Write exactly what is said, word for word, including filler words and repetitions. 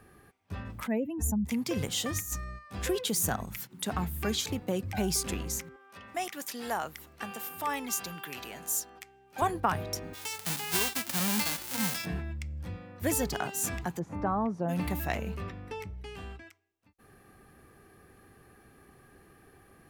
Craving something delicious? Treat yourself to our freshly baked pastries, made with love and the finest ingredients. One bite, and you'll be coming back for more. Visit us at the Style Zone Cafe.